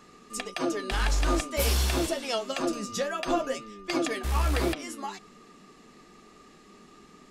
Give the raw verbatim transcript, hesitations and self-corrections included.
to the international stage, sending out love to his general public, featuring Omri is my...